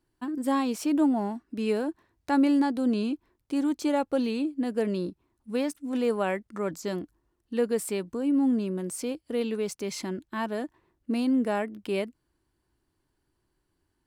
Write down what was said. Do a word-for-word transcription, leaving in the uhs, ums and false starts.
जा एसे दङ, बेयो तमिलनाडुनि तिरुचिरापल्ली नोगोरनि वेस्ट बुलेवार्ड र'डजों लोगोसे बै मुंनि मोनसे रेलवे स्टेशन आरो मेइन गार्ड गेट।